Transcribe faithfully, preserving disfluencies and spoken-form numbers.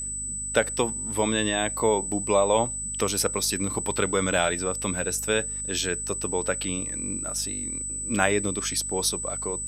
tak to vo mne nejako bublalo, to, že sa proste jednoducho potrebujem realizovať v tom herectve, že toto bol taký asi najjednoduchší spôsob, ako